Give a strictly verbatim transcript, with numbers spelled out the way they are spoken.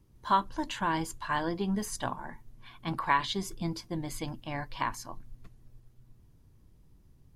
Popla tries piloting the star and crashes into the missing air castle.